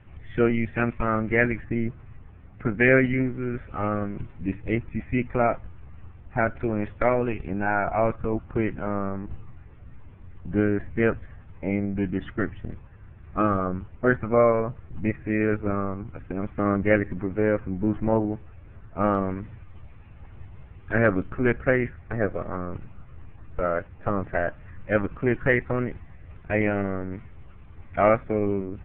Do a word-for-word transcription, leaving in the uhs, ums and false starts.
show you Samsung Galaxy Prevail users um, this H T C clock, how to install it, and I also put um, the steps in the description. Um, first of all, this is um, a Samsung Galaxy Prevail from Boost Mobile. Um, I have a clear case. I have a um, sorry, tongue tied. I have a clear case on it. I um, I also